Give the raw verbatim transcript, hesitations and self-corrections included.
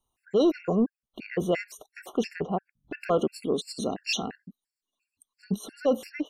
Regelung, die er selbst aufgestellt hat, bedeutungslos zu sein scheinen. Und zusätzlich